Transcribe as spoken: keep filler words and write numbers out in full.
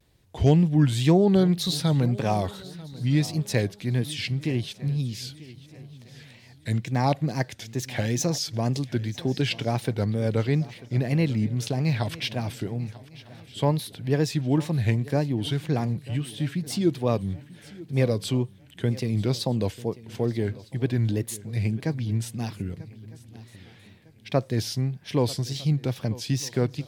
Konvulsionen zusammenbrach, wie es in zeitgenössischen Gerichten hieß. Ein Gnadenakt des Kaisers wandelte die Todesstrafe der Mörderin in eine lebenslange Haftstrafe um. Sonst wäre sie wohl von Henker Josef Lang justifiziert worden. Mehr dazu könnt ihr in der Sonderfolge über den letzten Henker Wiens nachhören. Stattdessen schlossen sich hinter Franziska die